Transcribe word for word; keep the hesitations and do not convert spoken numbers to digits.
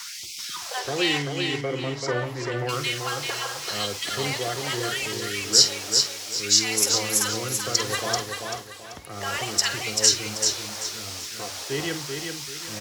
Probably about a month old, maybe more. Uh, twin black and white, a rip, where you were buying one side of a bottle, uh, I think it was two thousand, uh, Stadium, Stadium.